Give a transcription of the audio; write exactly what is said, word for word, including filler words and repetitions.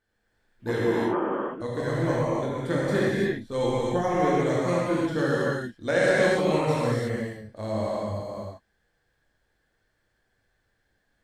They were, okay, hold on, I'm trying to tell you. So the problem is when I come to the church, last couple months, man, uh,